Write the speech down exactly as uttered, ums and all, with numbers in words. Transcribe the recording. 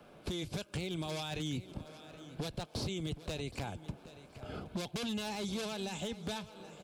في فقه المواريث وتقسيم التركات. وقلنا أيها الأحبة